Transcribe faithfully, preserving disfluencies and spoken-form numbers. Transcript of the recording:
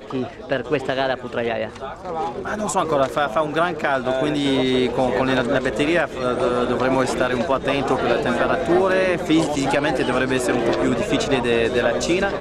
Per questa gara a Putrajaya? Ma non so ancora, fa, fa un gran caldo, quindi con, con la batteria dovremo stare un po' attenti con le temperature, fisicamente dovrebbe essere un po' più difficile de, della Cina.